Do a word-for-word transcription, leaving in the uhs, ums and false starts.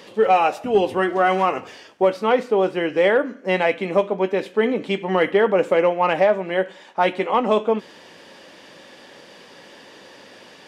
uh, stools right where I want them. What's nice though is they're there, and I can hook them with that spring and keep them right there, but if I don't want to have them there, I can unhook them.